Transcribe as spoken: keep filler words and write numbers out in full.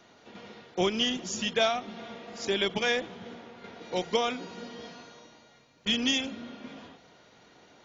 Oni Sida célébré au Gol, uni